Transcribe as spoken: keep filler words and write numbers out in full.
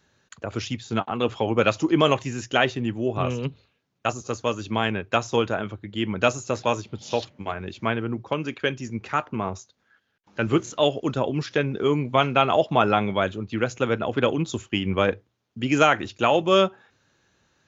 Dafür schiebst du eine andere Frau rüber, dass du immer noch dieses gleiche Niveau hast. Mhm. Das ist das, was ich meine. Das sollte einfach gegeben werden. Das ist das, was ich mit soft meine. Ich meine, wenn du konsequent diesen Cut machst, dann wird es auch unter Umständen irgendwann dann auch mal langweilig und die Wrestler werden auch wieder unzufrieden, weil, wie gesagt, ich glaube,